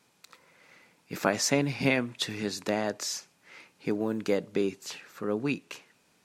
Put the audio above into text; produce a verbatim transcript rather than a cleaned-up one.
If I sent him to his dad's, he wouldn't get bathed for a week.